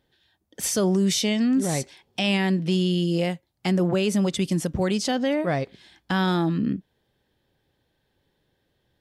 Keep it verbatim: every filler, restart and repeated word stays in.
solutions right. and the and the ways in which we can support each other. Right. Um,